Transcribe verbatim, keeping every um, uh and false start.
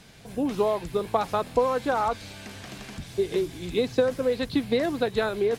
Alguns jogos do ano passado foram adiados. E, e, e esse ano também já tivemos adiamento